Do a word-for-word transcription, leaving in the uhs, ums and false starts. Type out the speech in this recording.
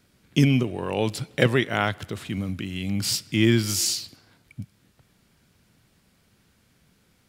in the world, every act of human beings is